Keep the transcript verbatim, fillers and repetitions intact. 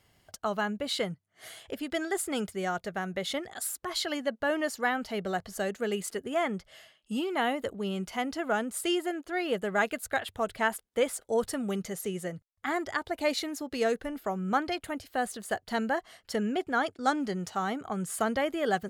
of Ambition. If you've been listening to The Art of Ambition, especially the bonus roundtable episode released at the end, you know that we intend to run Season three of the Ragged Scratch podcast this autumn-winter season. And applications will be open from Monday twenty-first of September to midnight London time on Sunday the eleventh